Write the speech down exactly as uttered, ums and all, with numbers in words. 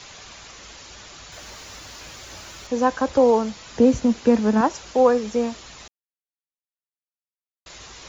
Закатун. Песня в первый раз в поезде.